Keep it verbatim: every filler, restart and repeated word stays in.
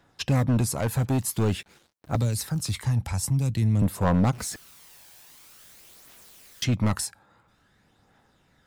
Buchstaben des Alphabets durch, aber es fand sich kein passender, den man vor Max schied. Max.